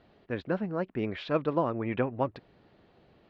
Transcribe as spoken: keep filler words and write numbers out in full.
There's nothing like being shoved along when you don't want to.